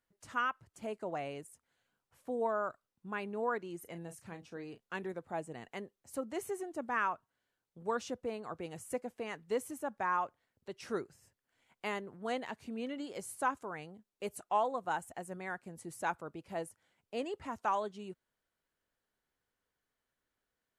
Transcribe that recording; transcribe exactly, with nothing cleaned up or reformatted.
top takeaways for minorities in this country under the president. And so this isn't about worshiping or being a sycophant. This is about the truth. And when a community is suffering, it's all of us as Americans who suffer, because any pathology